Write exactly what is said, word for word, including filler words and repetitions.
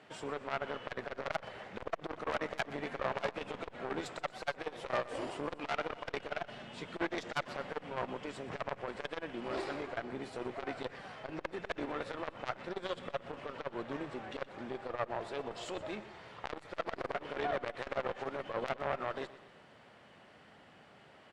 સુરત મહાનગરપાલિકા દ્વારા દૂર કરવાની કામગીરી કરવામાં આવી છે। જો કે પોલીસ સ્ટાફ સાથે સુરત મહાનગરપાલિકાના સિક્યુરિટી સ્ટાફ સાથે મોટી સંખ્યામાં પહોંચ્યા છે અને ડિમોલેશનની કામગીરી શરૂ કરી છે। અંદાજિત ડિમોલેશનમાં પાંત્રીસ સ્ક્વેર ફૂટ કરતાં વધુની જગ્યા ખુલ્લી કરવામાં આવશે। વર્ષોથી આ વિસ્તારમાં દબાણ કરીને બેઠેલા લોકોને અવારનવાર નોટિસ